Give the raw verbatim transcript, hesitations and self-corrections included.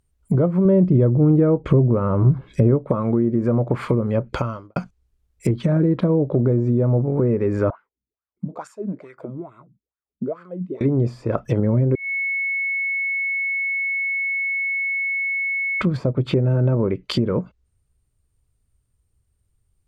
Gavumenti yagunjawo pulogulaamu ey'okwanguyiriza mu kufulumya ppamba ekyaleetawo okugaziya mu buweereza. Mu kaseera ke kamu, gavumenti yalinnyisa emiwendo tuusa ku kinaana buli kiro